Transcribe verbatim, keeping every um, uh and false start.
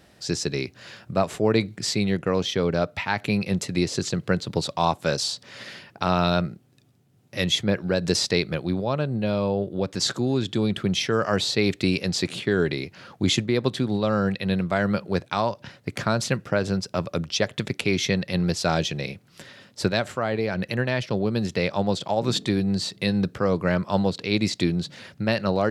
toxicity. About forty senior girls showed up packing into the assistant principal's office. Um, and Schmidt read this statement. We want to know what the school is doing to ensure our safety and security. We should be able to learn in an environment without the constant presence of objectification and misogyny. So that Friday on International Women's Day, almost all the students in the program, almost eighty students, met in a large